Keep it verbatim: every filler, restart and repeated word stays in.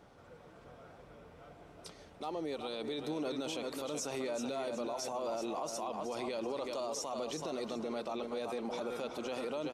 نعم أمير، بدون أدنى شك فرنسا هي اللاعب الأصعب وهي الورقة الصعبة جدا أيضا بما يتعلق بهذه المحادثات تجاه إيران.